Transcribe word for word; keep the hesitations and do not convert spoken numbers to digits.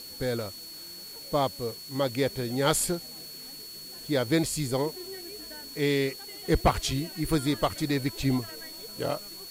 s'appelle Pape Maguette Niasse, qui a vingt-six ans et est parti. Il faisait partie des victimes. Yeah.